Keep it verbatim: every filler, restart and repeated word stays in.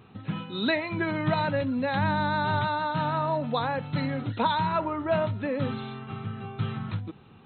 Linger on it now. Why fear the power of this?